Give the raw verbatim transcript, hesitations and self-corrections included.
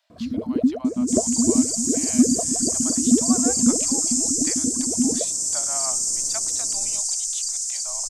聞くのが一番だってことがあるので、やっぱね、人が何か興味持ってるってことを知ったらめちゃくちゃ貪欲に聞くっていうのは